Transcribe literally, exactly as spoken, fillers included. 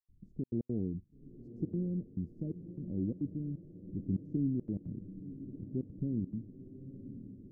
the Lord. Sin and Satan are waiting to consume your life. Verse ten,